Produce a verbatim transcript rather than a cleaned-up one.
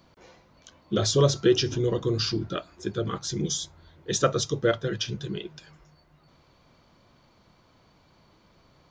La sola specie finora conosciuta, Z. maximus, è stata scoperta recentemente.